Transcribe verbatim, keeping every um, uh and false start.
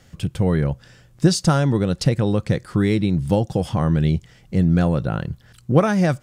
tutorial. This time we're going to take a look at creating vocal harmony in Melodyne. What I have